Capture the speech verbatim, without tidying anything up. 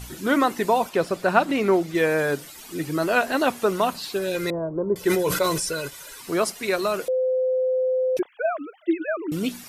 nu är man tillbaka, så att det här blir nog eh, liksom en, en öppen match eh, med, med mycket målchanser. Och jag spelar nittio